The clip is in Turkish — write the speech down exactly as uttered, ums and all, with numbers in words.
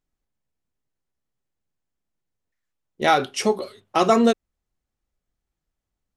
Ya çok adamlar